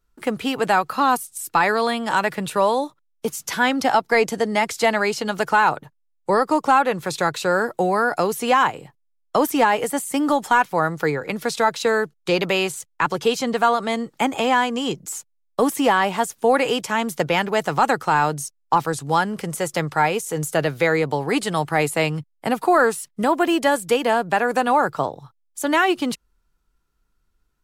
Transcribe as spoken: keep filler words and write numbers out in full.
Compete without costs spiraling out of control? It's time to upgrade to the next generation of the cloud. Oracle Cloud Infrastructure, or O C I. O C I is a single platform for your infrastructure, database, application development, and A I needs. O C I has four to eight times the bandwidth of other clouds, offers one consistent price instead of variable regional pricing, and of course, nobody does data better than Oracle. So now you can